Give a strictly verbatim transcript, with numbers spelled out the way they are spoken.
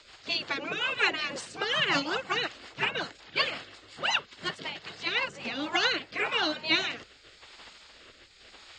Keep it moving and smile. All right. Come on. Yeah. Woo! Let's make it jazzy. All right. Come on. Yeah.